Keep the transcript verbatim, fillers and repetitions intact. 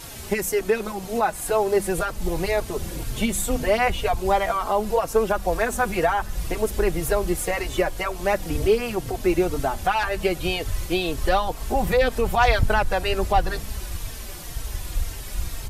recebendo a ondulação nesse exato momento de sudeste, a, a ondulação já começa a virar, temos previsão de séries de até um metro e meio por período da tarde, Edinho, e então o vento vai entrar também no quadrante